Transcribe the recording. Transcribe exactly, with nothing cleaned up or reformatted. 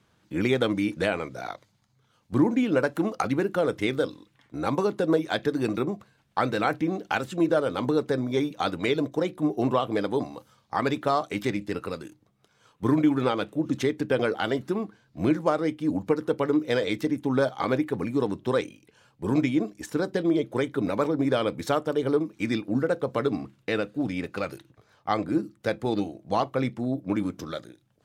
இளைய தம்பி தயானந்தா. புருண்டியில் நடக்கும் அதிபருக்கான தேர்தல் நம்பகத்தன்மை அற்றது என்றும் அந்த நாட்டின் அரசு மீதான நம்பகத்தன்மையை அது மேலும் குறைக்கும் ஒன்றாகும் எனவும் அமெரிக்கா எச்சரித்திருக்கிறது. புருண்டியுடனான கூட்டு செயற்திட்டங்கள் அனைத்தும் மீள்பார்வைக்கு உட்படுத்தப்படும் என எச்சரித்துள்ள அமெரிக்க வெளியுறவுத்துறை, புருண்டியின் ஸ்திரத்தன்மையை குறைக்கும் நபர்கள் மீதான விசா தடைகளும் இதில் உள்ளடக்கப்படும் என கூறியிருக்கிறது. அங்கு தற்போது வாக்களிப்பு முடிவுற்றுள்ளது.